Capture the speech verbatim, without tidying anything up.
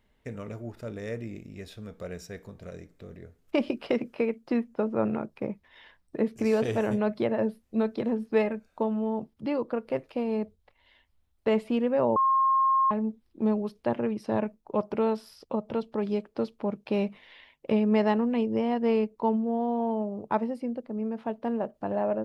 que no les gusta leer y, y eso me parece contradictorio. Qué, qué chistoso, ¿no? Que escribas, pero Sí, no quieras, no quieras ver cómo, digo, creo que, que te sirve o me gusta revisar otros, otros proyectos porque eh, me dan una idea de cómo, a veces siento que a mí me faltan las palabras